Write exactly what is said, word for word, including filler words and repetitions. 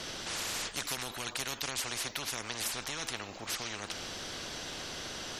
Y como cualquier otra solicitud administrativa, tiene un curso y una...